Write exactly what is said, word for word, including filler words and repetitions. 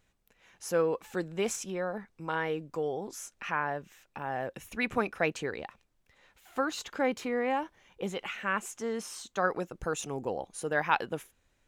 So for this year, my goals have uh, three-point criteria. First criteria is it has to start with a personal goal. So there ha- the